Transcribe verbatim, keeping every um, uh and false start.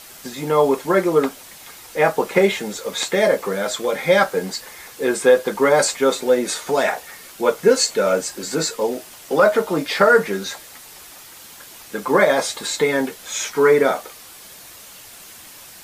As you know, with regular applications of static grass, what happens is that the grass just lays flat. What this does is this electrically charges the grass to stand straight up.